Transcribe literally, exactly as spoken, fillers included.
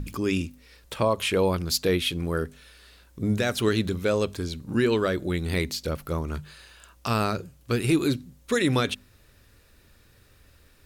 weekly talk show on the station where that's where he developed his real right-wing hate stuff going on. Uh, but he was pretty much